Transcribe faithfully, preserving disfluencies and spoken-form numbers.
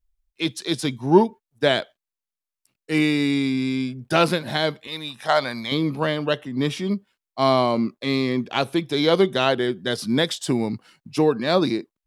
it's it's a group that a, doesn't have any kind of name brand recognition. Um, and I think the other guy that, that's next to him, Jordan Elliott,